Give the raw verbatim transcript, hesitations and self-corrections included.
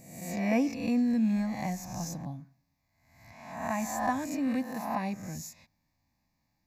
late in the meal as possible by starting with the fibers.